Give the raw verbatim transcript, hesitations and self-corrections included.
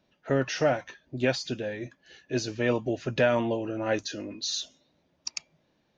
Her track "Yesterday" is available for download on iTunes.